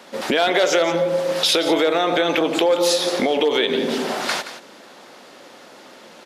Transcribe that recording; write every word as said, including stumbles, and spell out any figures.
Ne angajăm să guvernăm pentru toți moldovenii.